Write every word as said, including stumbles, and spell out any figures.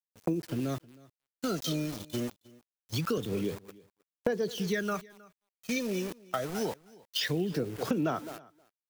工程呢，至今已经一个多月。在这期间呢，居民财物求诊困难，